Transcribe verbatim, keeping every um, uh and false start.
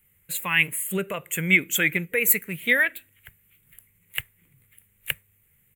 satisfying flip up to mute. So you can basically hear it.